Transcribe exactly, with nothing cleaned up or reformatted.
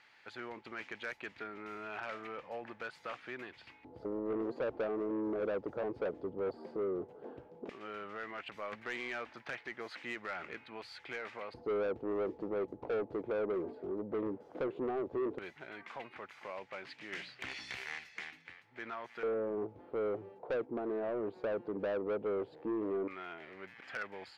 So we want to make a jacket and have all the best stuff in it. So when we sat down and made out the concept, it was uh, uh, very much about bringing out the technical ski brand. It was clear for us that we want to make quality clothing, so we bring functionality into it and comfort for alpine skiers. Been out there uh, for quite many hours out in bad weather skiing and uh, with terrible